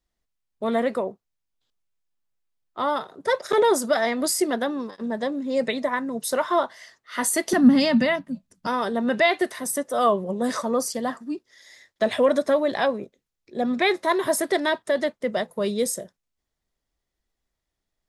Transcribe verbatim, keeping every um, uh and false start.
ولا رجعوا؟ اه طب خلاص بقى يعني، بصي مادام مادام هي بعيدة عنه، وبصراحة حسيت لما هي بعدت، اه لما بعدت حسيت اه والله خلاص يا لهوي، ده الحوار ده طول قوي. لما بعدت عنه حسيت انها ابتدت تبقى كويسة.